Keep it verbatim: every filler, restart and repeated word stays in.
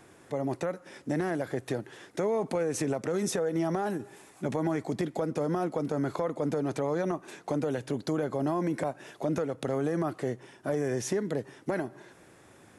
para mostrar de nada de la gestión. Entonces vos podés decir, la provincia venía mal, no podemos discutir cuánto es mal, cuánto es mejor, cuánto de nuestro gobierno, cuánto de la estructura económica, cuánto de los problemas que hay desde siempre. Bueno,